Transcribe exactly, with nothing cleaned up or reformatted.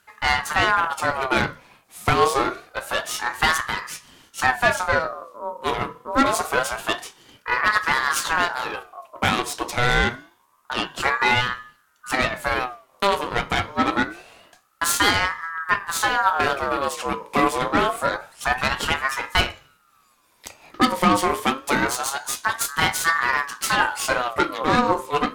uh, today we're going to be talking about phrasal fits and phrasal picks. So first of all, you know, what is a phrasal fit? Uh, on the piano instrument, you bass, guitar, you trombone, so for anything like that, whatever. A snare, a snare on the instrument goes in a row for some kind of traversing thing. What the phrasal fit does is it splits that sound into two, so you've got your groove, you know,